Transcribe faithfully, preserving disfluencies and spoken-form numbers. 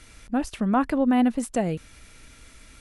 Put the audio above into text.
Most remarkable man of his day.